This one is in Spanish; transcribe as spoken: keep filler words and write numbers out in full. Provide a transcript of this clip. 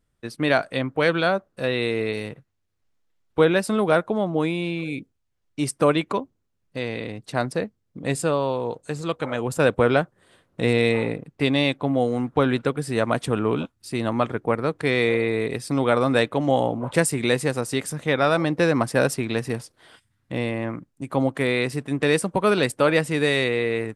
Pues mira, en Puebla, eh, Puebla es un lugar como muy histórico, eh, chance. Eso, eso es lo que me gusta de Puebla. Eh, tiene como un pueblito que se llama Cholul, si no mal recuerdo, que es un lugar donde hay como muchas iglesias, así exageradamente demasiadas iglesias. Eh, y como que si te interesa un poco de la historia así de